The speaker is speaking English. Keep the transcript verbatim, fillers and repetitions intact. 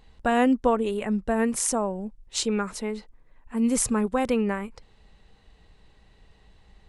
"Burned body and burnt soul," she muttered, "and this my wedding night."